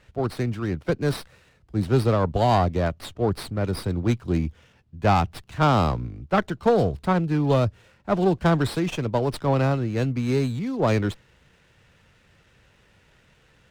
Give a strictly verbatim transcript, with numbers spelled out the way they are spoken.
sports injury and fitness, please visit our blog at sports medicine weekly dot com. Doctor Cole, time to uh, have a little conversation about what's going on in the N B A U. I understand